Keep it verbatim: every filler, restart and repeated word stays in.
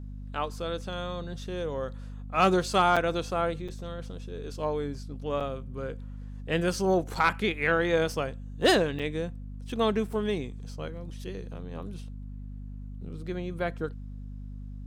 outside of town and shit, or other side, other side of Houston or some shit. It's always love, but in this little pocket area, it's like, yeah, nigga, what you gonna do for me? It's like, oh shit. I mean, I'm just, I was giving you back your